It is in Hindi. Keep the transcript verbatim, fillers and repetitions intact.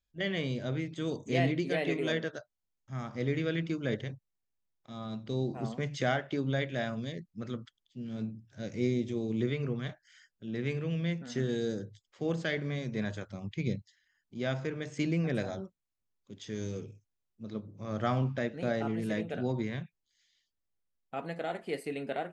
नहीं नहीं, अभी जो या एलईडी का या एलईडी ट्यूबलाइट वाला। आता, हाँ एलईडी वाली ट्यूबलाइट है। आ, तो हाँ उसमें चार ट्यूबलाइट लाया हूँ मैं, मतलब अ, ये जो लिविंग रूम है, लिविंग रूम में च, हम्म। फोर साइड में देना चाहता हूँ, ठीक है। या फिर मैं सीलिंग में अच्छा। लगा दूँ कुछ, अ, मतलब राउंड टाइप नहीं का आपने एलईडी सीलिंग लाइट करा, वो भी है। आपने करा रखी है, सीलिंग करा